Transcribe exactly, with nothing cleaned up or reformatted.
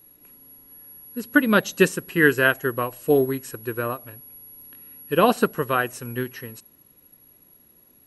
This pretty much disappears after about four weeks of development. It also provides some nutrients.